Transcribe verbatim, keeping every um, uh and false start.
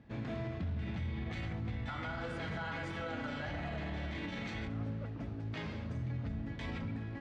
Our mothers and fathers still have the land.